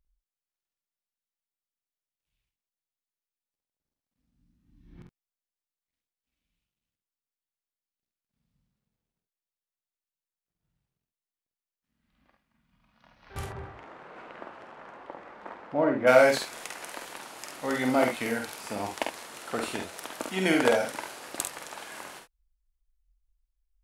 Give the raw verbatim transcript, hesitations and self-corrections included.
Morning, guys. Oregon Mike here. So, of course, you, you knew that.